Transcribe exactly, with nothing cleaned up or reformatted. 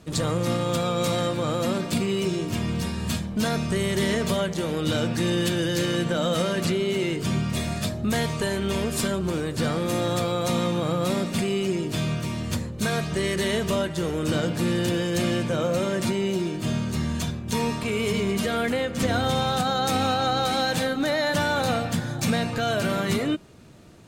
जावा की ना तेरे बाजों लगदा जी मैं तेनू समझावा की ना तेरे बाजों लगदा जी तू की जाने प्यार मेरा मैं करां